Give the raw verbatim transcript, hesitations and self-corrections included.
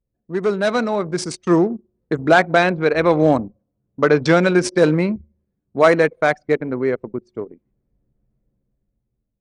We will never know if this is true, if black bands were ever worn. But as journalists tell me, why let facts get in the way of a good story?